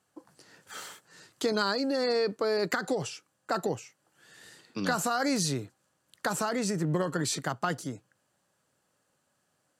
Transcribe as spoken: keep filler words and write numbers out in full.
και να είναι ε, κακός. Κακός. Ναι. Καθαρίζει, καθαρίζει την πρόκριση καπάκι